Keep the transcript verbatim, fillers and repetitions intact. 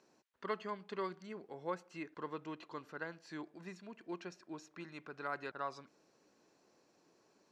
Протягом трьох днів гості проведуть конференцію, візьмуть участь у спільній педраді разом